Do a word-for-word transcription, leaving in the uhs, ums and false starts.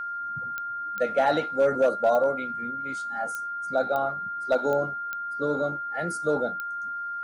The Gaelic word was borrowed into English as "slughorn", "sluggone", "slogan", and "slogan".